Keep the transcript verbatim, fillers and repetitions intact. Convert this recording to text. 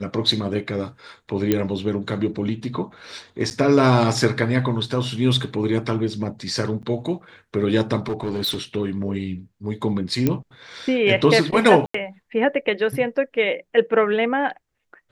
la próxima década podríamos ver un cambio político. Está la cercanía con los Estados Unidos que podría tal vez matizar un poco, pero ya tampoco de eso estoy muy, muy convencido. Sí, es que Entonces, bueno, fíjate, fíjate que yo siento que el problema